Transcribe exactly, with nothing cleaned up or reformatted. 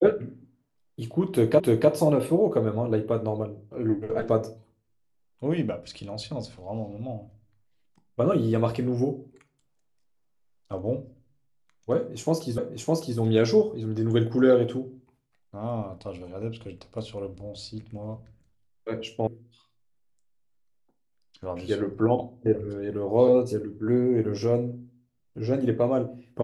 Ouais. Il coûte quatre- 409 euros quand même, hein, l'iPad normal. Le iPad. Oui, bah parce qu'il est ancien, ça fait vraiment un moment. Bah non, il y a marqué nouveau. Ah bon? Ouais, et je pense qu'ils ont, je pense qu'ils ont mis à jour. Ils ont mis des nouvelles couleurs et tout. Ah, attends, je vais regarder parce que j'étais pas sur le bon site, moi. Ouais, je pense. Je vais regarder Puis il y a sur. le blanc, il y a le, il y a le rose, il y a le bleu et le jaune. Le jaune, il est pas mal.